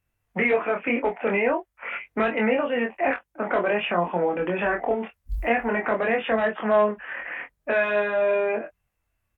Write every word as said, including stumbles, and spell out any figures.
biografie op toneel. Maar inmiddels is het echt een cabaretshow geworden. Dus hij komt echt met een cabaretshow. Hij heeft gewoon uh,